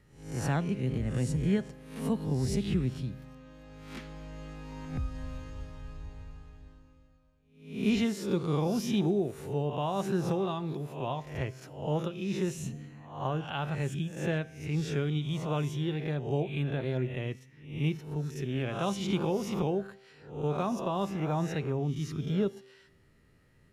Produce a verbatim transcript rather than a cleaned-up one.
Sang den er præsenteret for Crow Security. Ist es der grosse Wurf, wo Basel so lange darauf gewartet hat? Oder ist es halt einfach eine Skizze, sind schöne Visualisierungen, die in der Realität nicht funktionieren? Das ist die grosse Frage, die ganz Basel, die ganze Region diskutiert.